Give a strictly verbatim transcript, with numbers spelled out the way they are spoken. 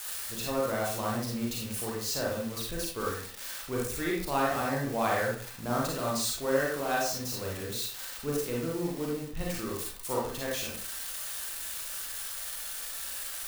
The telegraph lines in eighteen forty-seven was Pittsburgh, with three-ply iron wire mounted on square glass insulators with a little wooden pent roof for protection.